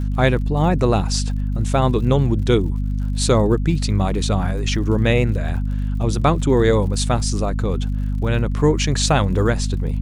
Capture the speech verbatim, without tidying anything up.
I had applied the last and found that none would do, so repeating my desire that she would remain there, I was about to hurry home as fast as I could when an approaching sound arrested me.